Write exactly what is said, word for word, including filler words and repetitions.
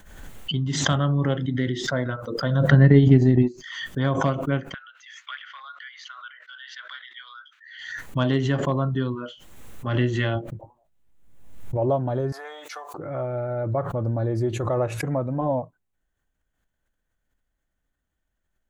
Hindistan'a mı uğrar gideriz Tayland'a? Tayland'da nereyi gezeriz? Veya farklı alternatif Bali falan diyor insanlar. Endonezya, Bali diyorlar. Malezya falan diyorlar. Malezya. Valla Malezya'yı çok e, bakmadım. Malezya'yı çok araştırmadım ama